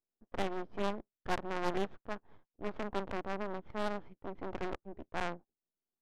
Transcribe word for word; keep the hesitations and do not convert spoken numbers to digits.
tradición carnavalesca no se encontrará demasiada resistencia entre los invitados.